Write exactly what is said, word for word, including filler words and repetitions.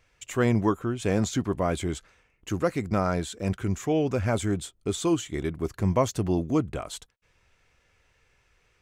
train workers and supervisors to recognize and control the hazards associated with combustible wood dust.